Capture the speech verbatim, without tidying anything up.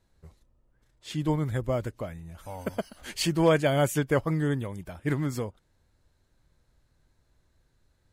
시도는 해봐야 될 거 아니냐. 어. 시도하지 않았을 때 확률은 영이다. 이러면서